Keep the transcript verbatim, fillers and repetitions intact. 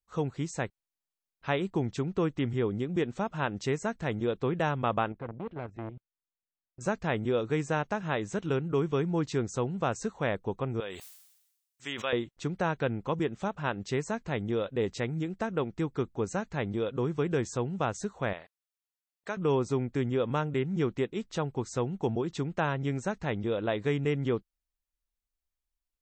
không khí sạch. Hãy cùng chúng tôi tìm hiểu những biện pháp hạn chế rác thải nhựa tối đa mà bạn cần biết là gì. Rác thải nhựa gây ra tác hại rất lớn đối với môi trường sống và sức khỏe của con người. Vì vậy, chúng ta cần có biện pháp hạn chế rác thải nhựa để tránh những tác động tiêu cực của rác thải nhựa đối với đời sống và sức khỏe. Các đồ dùng từ nhựa mang đến nhiều tiện ích trong cuộc sống của mỗi chúng ta, nhưng rác thải nhựa lại gây nên nhiều